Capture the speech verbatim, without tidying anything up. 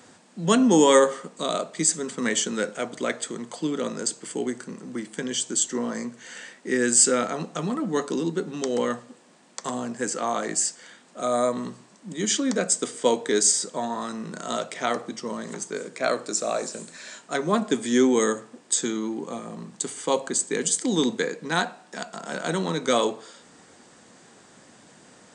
One more uh, piece of information that I would like to include on this before we can we finish this drawing is uh, I, I want to work a little bit more on his eyes. Um, usually that's the focus on uh, character drawing, is the character's eyes, and I want the viewer to um, to focus there just a little bit. Not I, I don't want to go